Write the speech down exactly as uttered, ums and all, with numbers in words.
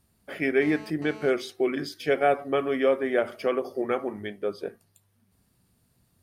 خیره تیم پرسپولیس چقدر منو یاد یخچال خونمون میندازه.